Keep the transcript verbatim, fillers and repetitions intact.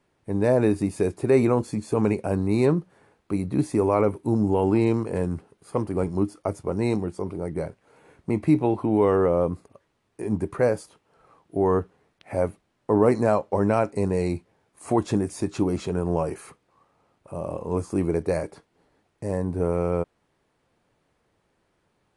And that is, he says, today you don't see so many aniyim, but you do see a lot of umlolim and something like mutz atzbanim or something like that. I mean, people who are um, depressed or have, or right now are not in a fortunate situation in life. Uh, let's leave it at that. And uh,